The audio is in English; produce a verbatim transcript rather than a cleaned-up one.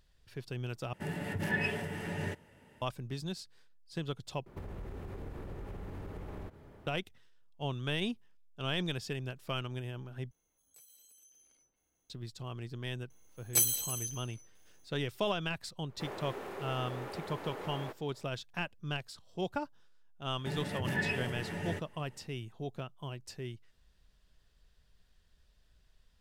fifteen minutes up. Life and business. Seems like a top stake on me. And I am going to send him that phone. I'm going to have him of his time, and he's a man that for whom time is money. So yeah, follow Max on TikTok, um, tiktok.com forward slash at Max Hawker. Um, he's also on Instagram as Hawker I T, Hawker I T.